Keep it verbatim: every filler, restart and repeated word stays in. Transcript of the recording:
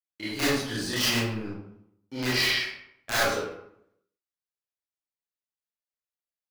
his position-ish as a